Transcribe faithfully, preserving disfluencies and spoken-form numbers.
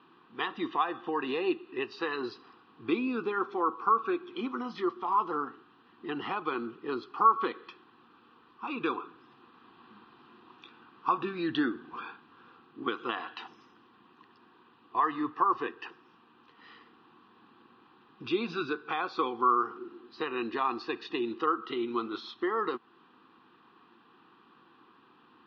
Matthew five forty-eight, it says, "Be you therefore perfect, even as your Father in heaven is perfect." How you doing? How do you do with that? Are you perfect? Jesus at Passover said in John sixteen thirteen, when the Spirit of